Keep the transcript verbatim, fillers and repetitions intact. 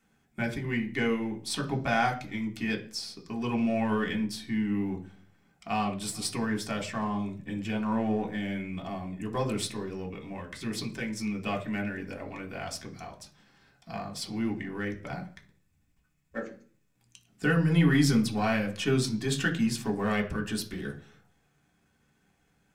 And I think we go circle back and get a little more into um, just the story of Stash Strong in general and um, your brother's story a little bit more, because there were some things in the documentary that I wanted to ask about. Uh, so we will be right back. Perfect. There are many reasons why I've chosen District East for where I purchase beer.